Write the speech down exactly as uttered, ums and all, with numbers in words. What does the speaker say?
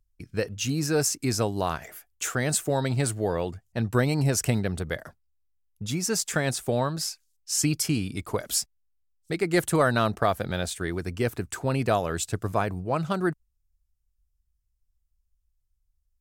that Jesus is alive, transforming his world and bringing his kingdom to bear. Jesus transforms, C T equips. Make a gift to our nonprofit ministry with a gift of twenty dollars to provide one hundred